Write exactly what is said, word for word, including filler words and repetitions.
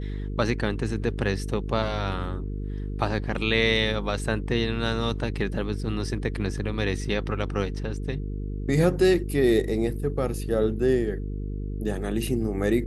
Básicamente se te prestó para sacarle bastante bien una nota que tal vez uno siente que no se lo merecía, pero la aprovechaste. Fíjate que en este parcial de, de análisis numérico,